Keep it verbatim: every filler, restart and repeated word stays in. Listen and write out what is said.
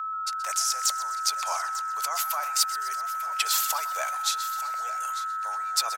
that sets Marines apart. With our fighting spirit, we don't just fight battles, we win them. Marines are the